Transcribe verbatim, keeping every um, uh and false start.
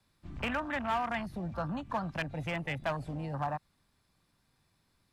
El hombre no ahorra insultos ni contra el presidente de Estados Unidos, Barack